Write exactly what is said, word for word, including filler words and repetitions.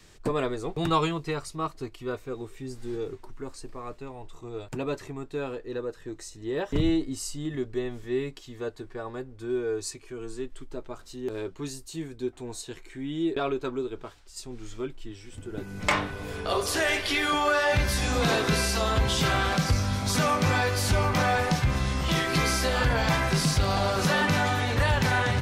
comme à la maison. Mon Orion T R Smart qui va faire office de coupleur séparateur entre la batterie moteur et la batterie auxiliaire. Et ici le B M W qui va te permettre de sécuriser toute ta partie positive de ton circuit vers le tableau de répartition douze volts qui est juste là. I'll take you away to where the sun shines so bright, so bright. You can stare at the stars at night, at night.